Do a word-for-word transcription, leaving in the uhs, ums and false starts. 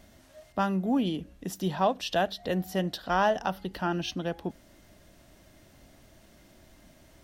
Bangui ist die Hauptstadt der Zentralafrikanischen Republik.